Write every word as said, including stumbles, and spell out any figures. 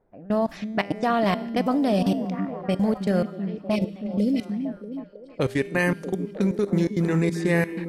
Bạn Đô, bạn cho là cái vấn đề hiện tại về môi trường đang đối mặt. Ở Việt Nam cũng tương tự như Indonesia,